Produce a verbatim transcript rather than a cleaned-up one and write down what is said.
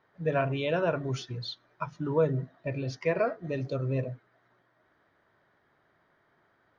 de la riera d'Arbúcies, afluent per l'esquerra del Tordera.